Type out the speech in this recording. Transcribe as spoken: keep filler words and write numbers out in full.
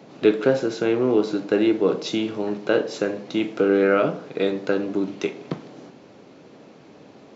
The class assignment was to study about Chee Hong Tat Shanti Pereira and Tan Boon Teik